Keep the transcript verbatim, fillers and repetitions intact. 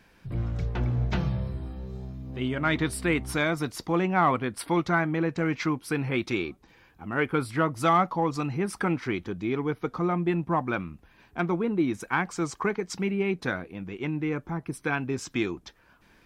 The United States says it's pulling out its full-time military troops in Haiti. America's drug czar calls on his country to deal with the Colombian problem. And the Windies acts as cricket's mediator in the India-Pakistan dispute.